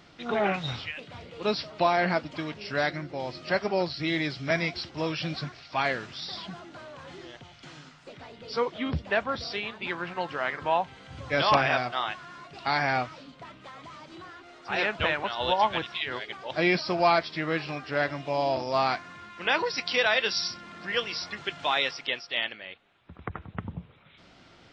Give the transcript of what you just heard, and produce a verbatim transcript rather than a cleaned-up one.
What does fire have to do with Dragon Balls? Dragon Ball Z is many explosions and fires. So, you've never seen the original Dragon Ball? Yes, no, I, I have. have not. I have. I have no man, what's wrong with you? I used to watch the original Dragon Ball a lot. When I was a kid, I had a really stupid bias against anime.